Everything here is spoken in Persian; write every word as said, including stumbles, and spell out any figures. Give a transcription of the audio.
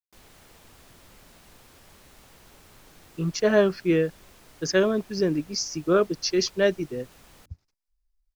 این چه حرفیه؟ پسر من تو زندگیش سیگار به چشم ندیده.